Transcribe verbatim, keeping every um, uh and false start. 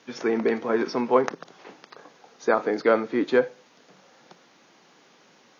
Just Liam being played at some point. See how things go in the future.